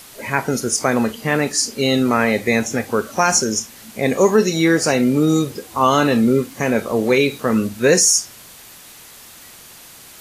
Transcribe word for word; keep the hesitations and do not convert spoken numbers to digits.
happens with spinal mechanics in my advanced neckwork classes. And over the years, I moved on and moved kind of away from this